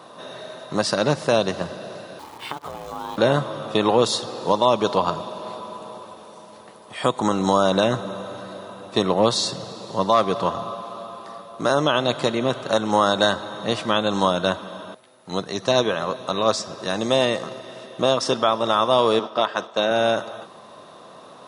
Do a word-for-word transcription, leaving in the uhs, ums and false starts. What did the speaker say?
المسألة الثالثة لا في الغسل وضابطها. حكم الموالاة في الغسل وضابطها. ما معنى كلمة الموالاة؟ إيش معنى الموالاة؟ يتابع الغسل، يعني ما ما يغسل بعض الأعضاء ويبقى حتى